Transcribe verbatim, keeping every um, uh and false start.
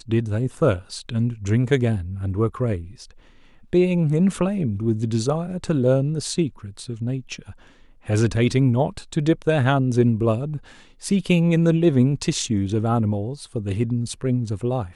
did they thirst, and drink again, and were crazed, being inflamed with the desire to learn the secrets of nature, hesitating not to dip their hands in blood, seeking in the living tissues of animals for the hidden springs of life.